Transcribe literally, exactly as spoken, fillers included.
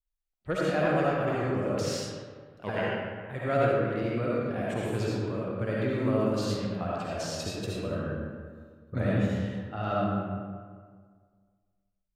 Personally, I don't like reading books. Okay. I, I'd rather read a book, an actual physical book, but I do love listening to podcasts to, to learn. Right? Um,